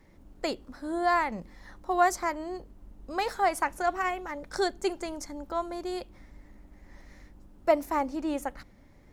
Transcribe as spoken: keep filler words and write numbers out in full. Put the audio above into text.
ติดเพื่อนเพราะว่าฉันไม่เคยซักเสื้อผ้าให้มันคือจริงๆฉันก็ไม่ได้เป็นแฟนที่ดีสัก